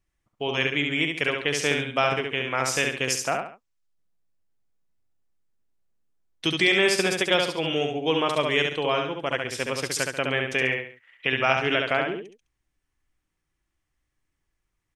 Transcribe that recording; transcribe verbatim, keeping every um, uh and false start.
poder vivir. Creo que es el barrio que más cerca está. ¿Tú tienes en este caso como Google Maps abierto o algo para que sepas exactamente el barrio y la calle?